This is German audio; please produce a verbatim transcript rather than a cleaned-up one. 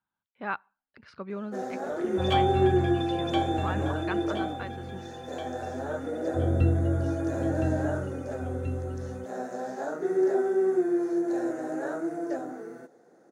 Ja, Skorpione sind extrem feinfühlige Tiere, vor allem auch ganz anders, als es 'n